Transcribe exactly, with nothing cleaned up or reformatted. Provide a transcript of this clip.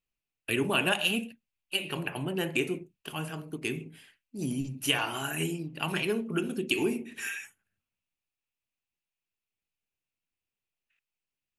Ừ, đúng rồi, nó ép ép cộng đồng á, nên kiểu tôi coi xong tôi kiểu gì trời, ông này nó đứng đó tôi chửi.